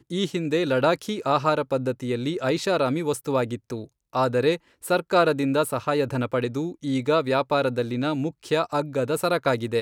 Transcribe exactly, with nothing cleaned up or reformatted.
ಈ ಹಿಂದೆ ಲಡಾಖೀ ಆಹಾರ ಪದ್ಧತಿಯಲ್ಲಿ ಐಷಾರಾಮಿ ವಸ್ತುವಾಗಿತ್ತು, ಆದರೆ ಸರ್ಕಾರದಿಂದ ಸಹಾಯಧನ ಪಡೆದು ಈಗ ವ್ಯಾಪಾರದಲ್ಲಿನ ಮುಖ್ಯ ಅಗ್ಗದ ಸರಕಾಗಿದೆ.